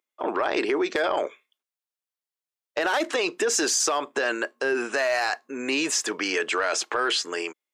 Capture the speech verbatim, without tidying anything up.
All right, here we go. And I think this is something that needs to be addressed personally.